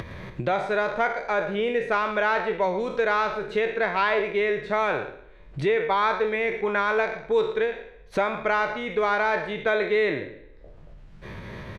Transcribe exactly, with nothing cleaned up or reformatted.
दशरथक अधीन साम्राज्य बहुत रास क्षेत्र हारि गेल छल, जे बाद में कुणालक पुत्र सम्प्राति द्वारा जीतल गेल।